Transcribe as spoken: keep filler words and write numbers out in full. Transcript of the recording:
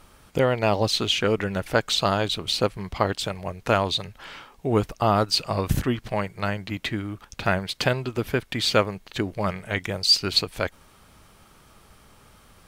Their analysis showed an effect size of seven parts in one thousand, with odds of three point nine two times ten to the fifty-seventh to one against this effect.